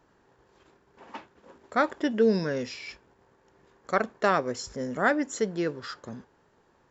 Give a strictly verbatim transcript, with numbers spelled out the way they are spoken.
как ты думаешь картавость нравится девушкам